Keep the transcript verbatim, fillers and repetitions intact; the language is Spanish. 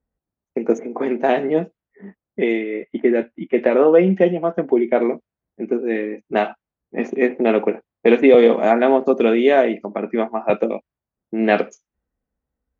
ciento cincuenta años, eh, y, que, y que tardó veinte años más en publicarlo. Entonces, nada, es, es una locura. Pero sí, obvio, hablamos otro día y compartimos más datos nerds.